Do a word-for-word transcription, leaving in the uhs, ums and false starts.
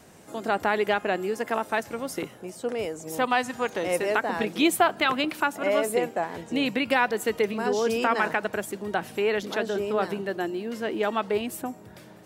Contratar, ligar para a Nilza que ela faz para você. Isso mesmo. Isso é o mais importante. É você verdade. Tá com preguiça, tem alguém que faça para é você. É verdade. Ni, obrigada de você ter vindo Imagina. hoje. Está marcada para segunda-feira. A gente Imagina. adiantou a vinda da Nilza e é uma bênção.